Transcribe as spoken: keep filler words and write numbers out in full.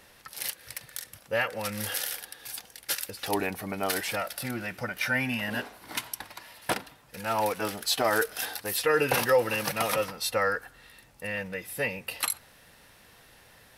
That one is towed in from another shop too. They put a tranny in it, and now it doesn't start. They started and drove it in, but now it doesn't start. And they think